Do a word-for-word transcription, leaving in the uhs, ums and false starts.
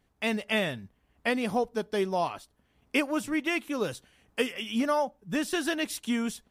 and end any hope that they lost. It was ridiculous. You know, this is an excuse